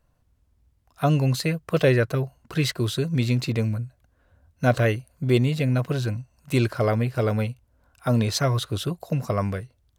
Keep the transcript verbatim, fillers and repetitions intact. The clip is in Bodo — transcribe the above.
आं गंसे फोथायजाथाव फ्रिजखौसो मिजिं थिदोंमोन, नाथाय बेनि जेंनाफोरजों डिल खालामै-खालामै आंनि साहसखौसो खम खालामबाय।